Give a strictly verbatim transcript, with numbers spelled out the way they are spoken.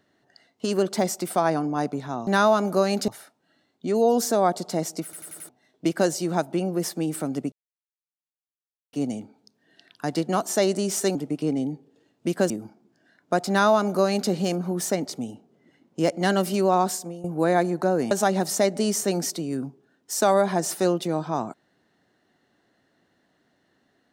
He will testify on my behalf. Now I'm going to... You also are to testify because you have been with me from the beginning. I did not say these things at the beginning because of you. But now I'm going to him who sent me. Yet none of you asked me, where are you going? As I have said these things to you, sorrow has filled your heart.